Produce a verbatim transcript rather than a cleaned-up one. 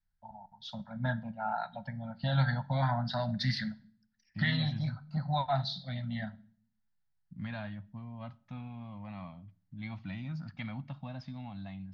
Oh, sorprendente, la, la tecnología de los videojuegos ha avanzado muchísimo. Sí, ¿Qué, sí, qué, sí. qué juegas hoy en día? Mira, yo juego harto, bueno, League of Legends. Es que me gusta jugar así como online.